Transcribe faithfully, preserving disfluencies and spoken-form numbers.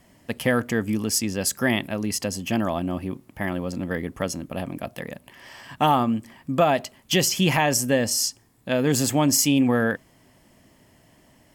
the character of Ulysses S. Grant, at least as a general. I know he apparently wasn't a very good president, but I haven't got there yet. Um, but just he has this, uh, there's this one scene where